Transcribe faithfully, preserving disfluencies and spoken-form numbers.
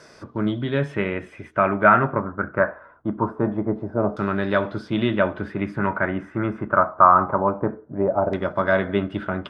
Disponibile se si sta a Lugano proprio perché i posteggi che ci sono sono negli autosili e gli autosili sono carissimi, si tratta anche a volte ve- arrivi a pagare venti franchi